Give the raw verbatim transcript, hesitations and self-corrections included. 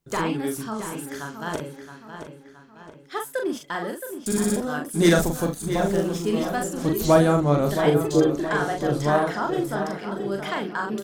Deines Hauses Krawall. Hast du nicht alles? Nee, das war vor zwei Jahren. Vor zwei Jahren war das. dreizehn Stunden Arbeit am Tag, kaum den Sonntag in Ruhe, kein Abend.